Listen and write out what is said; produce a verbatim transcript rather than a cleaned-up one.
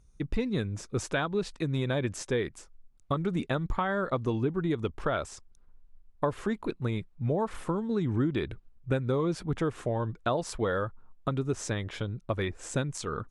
Opinions established in the United States under the empire of the liberty of the press are frequently more firmly rooted than those which are formed elsewhere under the sanction of a censor.